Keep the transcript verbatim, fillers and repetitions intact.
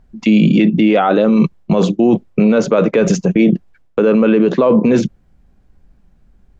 يدي يدي اعلام مظبوط الناس بعد كده تستفيد، بدل ما اللي بيطلعوا بنسبه